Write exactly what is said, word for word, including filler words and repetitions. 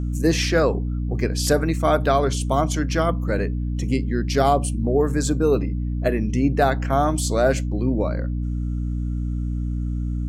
this show will get a seventy-five dollars sponsored job credit to get your jobs more visibility at Indeed.com slash Blue Wire.